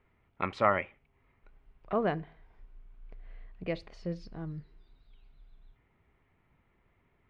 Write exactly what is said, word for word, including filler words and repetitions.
I'm sorry. Well then, I guess this is, um...